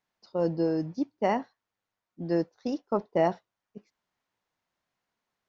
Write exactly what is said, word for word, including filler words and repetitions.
de diptères, de trichoptères, et cetera.